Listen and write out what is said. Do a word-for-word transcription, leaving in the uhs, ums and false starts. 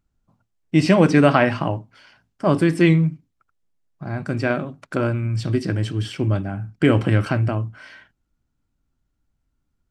以前我觉得还好，但我最近好像更加跟兄弟姐妹出出门啊，被我朋友看到，